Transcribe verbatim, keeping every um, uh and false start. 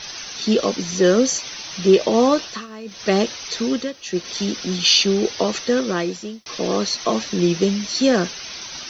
he observes they all tie back to the tricky issue of the rising cost of living here.